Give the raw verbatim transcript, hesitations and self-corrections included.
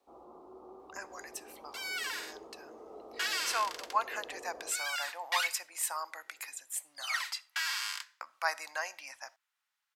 I want it to flow. And um, so the one hundredth episode, I don't want it to be somber because it's not. By the ninetieth episode,